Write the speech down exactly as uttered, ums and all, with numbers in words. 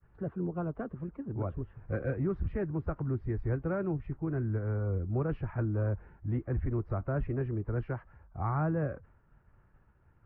في المغالطات وفي الكذب. يوسف شاهد مستقبله السياسي، هل ترى انه باش يكون المرشح ل ألفين وتسعطاش ينجم يترشح على